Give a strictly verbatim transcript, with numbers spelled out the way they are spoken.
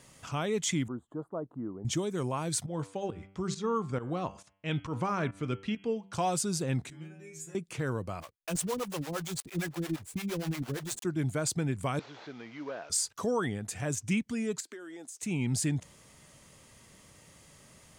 High achievers just like you enjoy their lives more fully, preserve their wealth, and provide for the people, causes, and communities they care about. As one of the largest integrated fee-only registered investment advisors in the U S, Corient has deeply experienced teams in